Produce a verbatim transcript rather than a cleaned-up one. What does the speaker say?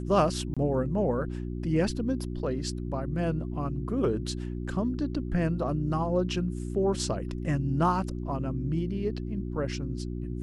Thus, more and more, the estimates placed by men on goods come to depend on knowledge and foresight, and not on immediate impressions